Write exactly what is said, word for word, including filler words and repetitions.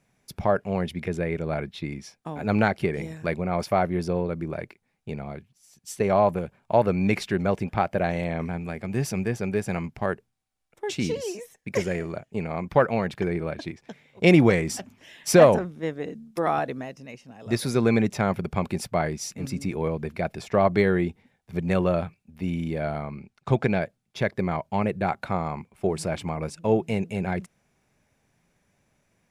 it's part orange because I ate a lot of cheese. Oh, and I'm not kidding. Yeah. Like when I was five years old, I'd be like, you know, I'd say all the all the mixture melting pot that I am. I'm like, I'm this, I'm this, I'm this, and I'm part, part cheese, cheese because I ate a lot. You know, I'm part orange because I ate a lot of cheese. Anyways, so that's a vivid, broad imagination. I love this it. was a limited time for the pumpkin spice M C T mm-hmm. oil. They've got the strawberry, the vanilla, the um, coconut. Check them out, onnit dot com forward slash model. That's O N N I T.